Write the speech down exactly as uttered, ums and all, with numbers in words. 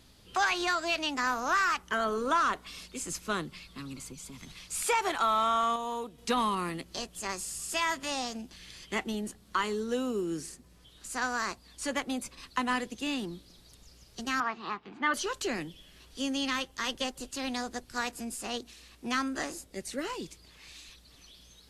Boy, you're winning a lot. A lot. This is fun. Now I'm going to say seven. Seven! Oh, darn. It's a seven. That means I lose. So what? So that means I'm out of the game. And now what happens? Now it's your turn. You mean I, I get to turn over cards and say numbers? That's right.